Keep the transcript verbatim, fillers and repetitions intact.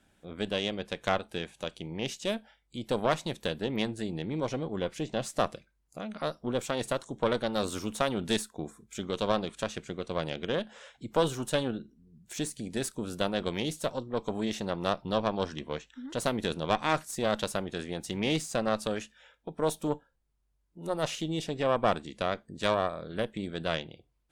wydajemy te karty w takim mieście i to właśnie wtedy między innymi możemy ulepszyć nasz statek. Tak? A ulepszanie statku polega na zrzucaniu dysków przygotowanych w czasie przygotowania gry i po zrzuceniu wszystkich dysków z danego miejsca odblokowuje się nam na nowa możliwość. Mhm. Czasami to jest nowa akcja, czasami to jest więcej miejsca na coś. Po prostu no, nasz silniejszy działa bardziej, tak? Działa lepiej i wydajniej.